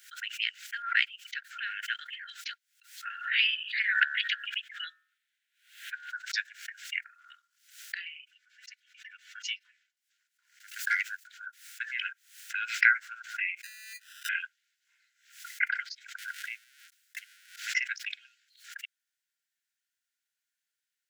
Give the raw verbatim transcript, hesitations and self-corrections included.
bệnh viện tư vậy thì chắc là đỡ cái khâu trực hay hay là vẫn phải trực như bình thường. Trực như bình thường. Ok, trực như bình thường mà chỉ cái là tất nhiên là đỡ cao hơn để ăn cao gì hơn thì mình sẽ phát sinh